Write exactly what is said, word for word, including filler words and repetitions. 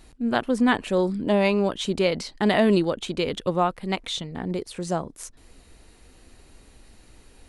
That was natural, knowing what she did, and only what she did, of our connection and its results.